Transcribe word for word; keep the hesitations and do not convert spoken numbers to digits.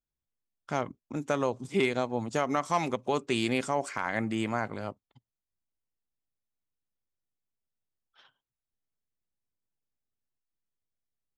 ครับมันตลกดีครับผมชอบนักคอมกับโกตีนี่เข้าขากันดีมากเลยครับ